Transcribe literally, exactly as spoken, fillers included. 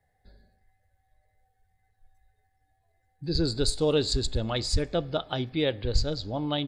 This is the storage system. I set up the I P address as one ninety-eight